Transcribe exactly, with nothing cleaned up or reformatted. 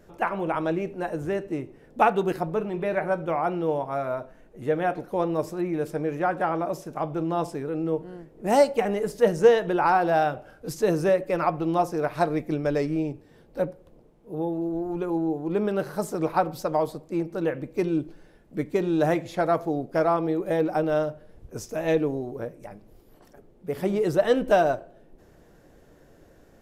تعمل عملية نقل ذاتي. بعده بيخبرني امبارح ردوا عنه جماعة القوى النصرية لسمير جعجع على قصة عبد الناصر، انه هيك يعني استهزاء بالعالم، استهزاء كان عبد الناصر يحرك الملايين. طيب ولما خسر الحرب سبعة وستين طلع بكل بكل هيك شرف وكرامة وقال انا استقال. يعني بخيي اذا انت